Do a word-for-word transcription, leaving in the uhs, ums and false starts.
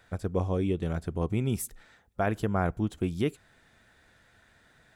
دیانت بهایی یا دیانت بابی نیست، بلکه مربوط به یک